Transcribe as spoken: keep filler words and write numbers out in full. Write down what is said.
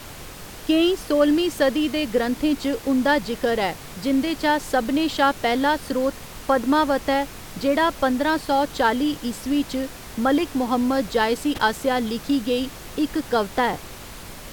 केईं सोह्‌लमीं सदी दे ग्रंथें च उं'दा जिकर ऐ, जिं'दे चा सभनें शा पैह्‌ला स्रोत पद्मावत ऐ, जेह्‌ड़ा पंदरां सौ चाली ईस्वी च मलिक मुहम्मद जायसी आसेआ लिखी गेई इक कविता ऐ।